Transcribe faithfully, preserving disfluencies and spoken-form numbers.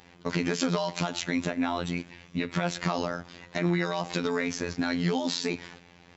Okay, this is all touchscreen technology. You press color, and we are off to the races. Now you'll see,